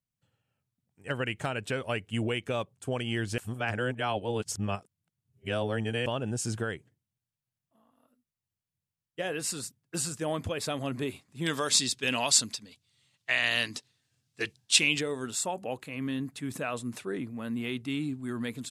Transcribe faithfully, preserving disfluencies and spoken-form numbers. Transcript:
everybody kind of joke, like you wake up twenty years in veteran, oh, well, it's not, you know, learning it fun, and this is great. Uh, yeah, this is this is the only place I want to be. The university's been awesome to me. And the changeover to softball came in two thousand three when the A D, we were making